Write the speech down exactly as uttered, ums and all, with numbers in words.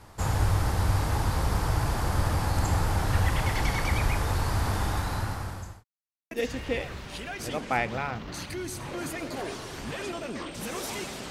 เดชเคแล้วก็แปลงร่าง